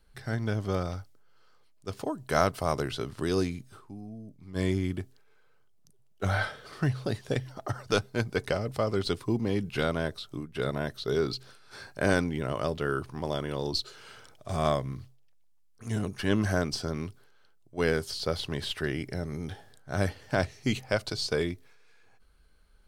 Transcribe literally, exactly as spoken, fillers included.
kind of uh, the four godfathers of really who made, uh, really they are the, the godfathers of who made Gen X who Gen X is. And, you know, elder millennials, um, you know, Jim Henson with Sesame Street. And I, I have to say,